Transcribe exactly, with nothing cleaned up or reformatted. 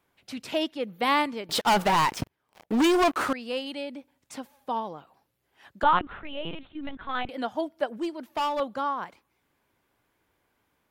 to take advantage of that. We were created to follow. God created humankind in the hope that we would follow God.